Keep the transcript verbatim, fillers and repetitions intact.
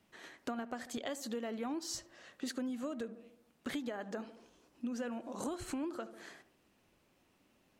dans la partie est de l'Alliance jusqu'au niveau de brigade. Nous allons refondre